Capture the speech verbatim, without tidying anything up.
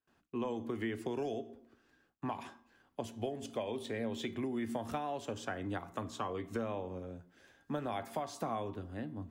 lopen weer voorop. Maar als bondscoach, hè, als ik Louis van Gaal zou zijn, ja, dan zou ik wel uh, mijn hart vasthouden. Hè, want